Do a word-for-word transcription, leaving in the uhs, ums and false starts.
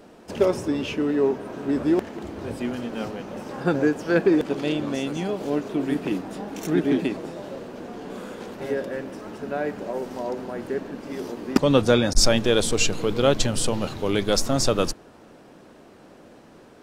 Discuss the issue you, with you. That's even in Armenian. That's very... The main menu or to repeat? Repeat. repeat. Yeah, and tonight our, my deputy of this... Ქონდა ძალიან საინტერესო შეხვედრა ჩემს სომეხ კოლეგასთან, სადაც